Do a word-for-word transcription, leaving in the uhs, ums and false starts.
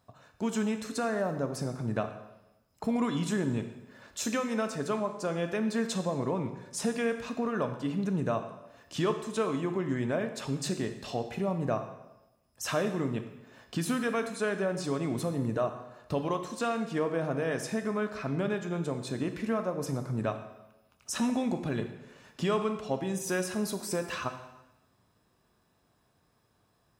꾸준히 투자해야 한다고 생각합니다. 콩으로 이주윤님, 추경이나 재정 확장의 땜질 처방으론 세계의 파고를 넘기 힘듭니다. 기업 투자 의욕을 유인할 정책이 더 필요합니다. 사일구육님, 기술개발 투자에 대한 지원이 우선입니다. 더불어 투자한 기업에 한해 세금을 감면해주는 정책이 필요하다고 생각합니다. 삼공구팔님, 기업은 법인세, 상속세 다